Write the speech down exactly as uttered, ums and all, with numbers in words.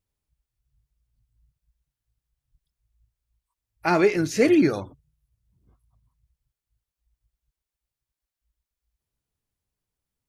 A ver, ¿en serio?